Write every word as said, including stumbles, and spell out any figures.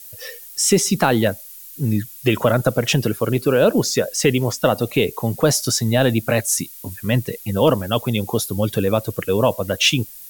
Se si taglia del quaranta per cento le forniture della Russia, si è dimostrato che con questo segnale di prezzi ovviamente enorme, no? Quindi un costo molto elevato per l'Europa, da cinque